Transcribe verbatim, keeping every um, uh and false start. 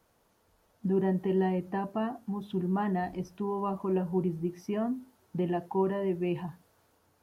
Durante la etapa musulmana estuvo bajo la jurisdicción de la Cora de Beja.